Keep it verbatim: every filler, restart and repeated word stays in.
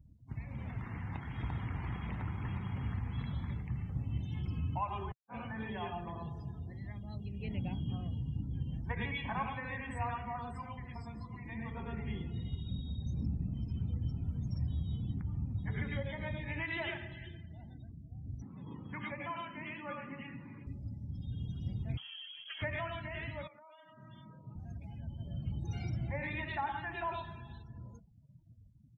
लेकिन धर्म देने से आदिवासियों की संस्कृति नहीं बदलती। If you look at any religion, you cannot change your religion. Cannot change your God. There is a darkness of